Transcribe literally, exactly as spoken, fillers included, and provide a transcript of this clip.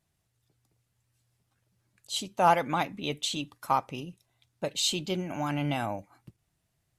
She thought it might be a cheap copy, but she didn't want to know.